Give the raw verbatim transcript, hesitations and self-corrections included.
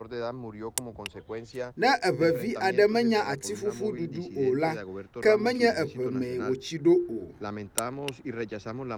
na abavi adamanya atifufu dudu ola kamanya apame wochido o. Lamentamos y rechazamos la